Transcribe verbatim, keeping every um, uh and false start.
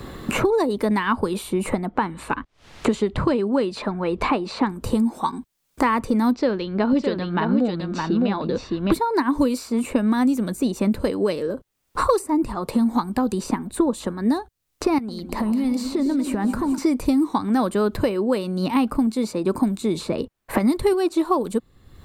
出了一个拿回实权的办法，就是退位成为太上天皇。大家听到这里应该会觉得蛮莫名其妙的，不是要拿回实权吗？你怎么自己先退位了？后三条天皇到底想做什么呢？既然你藤原氏那么喜欢控制天皇，那我就退位，你爱控制谁就控制谁，反正退位之后我就